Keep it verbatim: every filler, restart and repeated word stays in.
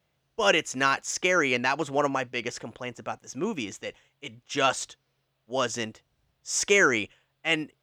but it's not scary, and that was one of my biggest complaints about this movie, is that it just wasn't scary, and